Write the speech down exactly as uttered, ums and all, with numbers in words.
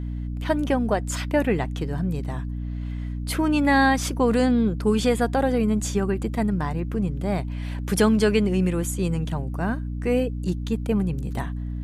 편견과 차별을 낳기도 합니다. 촌이나 시골은 도시에서 떨어져 있는 지역을 뜻하는 말일 뿐인데 부정적인 의미로 쓰이는 경우가 꽤 있기 때문입니다.